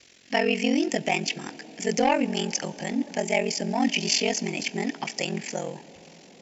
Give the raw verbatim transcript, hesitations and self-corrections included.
By reviewing the benchmark, the door remains open, but there is a more judicious management of the inflow.